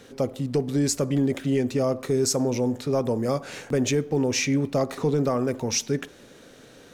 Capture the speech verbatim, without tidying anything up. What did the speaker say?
Taki dobry, stabilny klient jak samorząd Radomia będzie ponosił tak horrendalne koszty.